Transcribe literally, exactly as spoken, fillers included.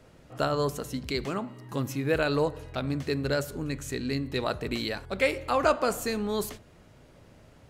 Así que bueno, considéralo, también tendrás una excelente batería. Ok, ahora pasemos